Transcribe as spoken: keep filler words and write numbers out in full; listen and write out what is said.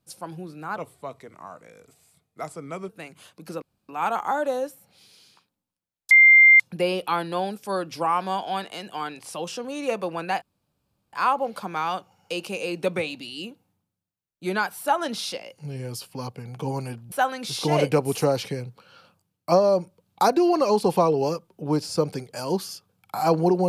from who's not a fucking artist. That's another thing, because a lot of artists, they are known for drama on in, on social media, but when that album come out, aka DaBaby, you're not selling shit. Yeah, it's flopping, going to selling it's shit, going to double trash can. Um, I do want to also follow up with something else. I would want.